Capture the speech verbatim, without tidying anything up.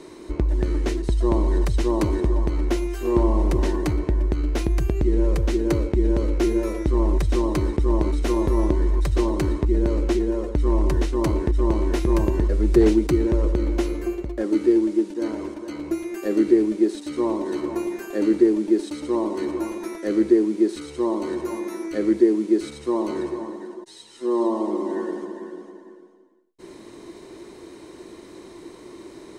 Stronger, stronger, stronger. Get up, get up, get up, get up. Strong, stronger, strong, stronger, stronger. Get up, get up, stronger, stronger, stronger, stronger. Every day we get up. Every day we get down. Every day we get stronger. Every day we get stronger. Every day we get stronger. Every day we get stronger. Stronger.